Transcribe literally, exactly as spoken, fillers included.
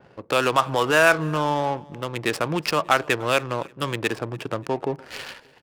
O todo lo más moderno no me interesa mucho, arte moderno no me interesa mucho tampoco.